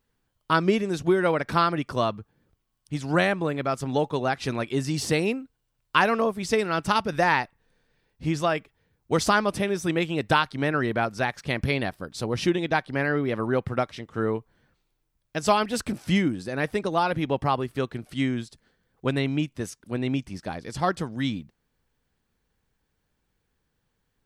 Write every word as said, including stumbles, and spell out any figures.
I'm meeting this weirdo at a comedy club. He's rambling about some local election. Like, is he sane? I don't know if he's sane. And on top of that, he's like, we're simultaneously making a documentary about Zach's campaign effort. So we're shooting a documentary. We have a real production crew. And so I'm just confused. And I think a lot of people probably feel confused when they meet this, when they meet these guys. It's hard to read.